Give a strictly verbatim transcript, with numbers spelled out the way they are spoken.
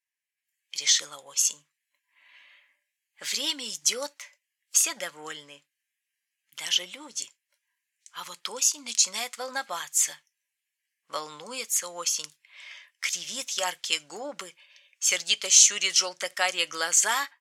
решила осень. Время идет, все довольны, даже люди. А вот осень начинает волноваться. Волнуется осень, кривит яркие губы, сердито щурит желто-карие глаза,